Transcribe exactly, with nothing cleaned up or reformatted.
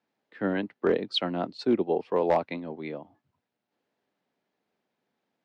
Current brakes are not suitable for locking a wheel.